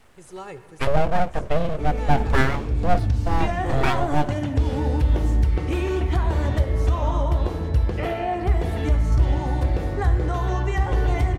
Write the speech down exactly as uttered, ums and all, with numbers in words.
His life is